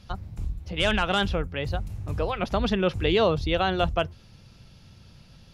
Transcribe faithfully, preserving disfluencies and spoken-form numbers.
Sería una gran sorpresa. Aunque bueno, estamos en los playoffs. Llegan las partidas